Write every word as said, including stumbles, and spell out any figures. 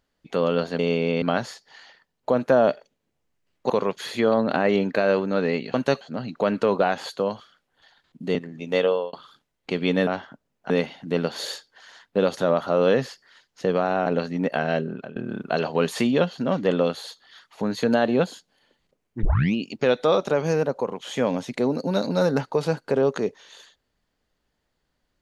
y todos los demás, ¿cuánta corrupción hay en cada uno de ellos? ¿Cuánta, ¿no? ¿Y cuánto gasto del dinero que viene de, de los, de los trabajadores se va a los, dine- al- al- a los bolsillos, ¿no? De los funcionarios? Y, pero todo a través de la corrupción. Así que una, una, una de las cosas creo que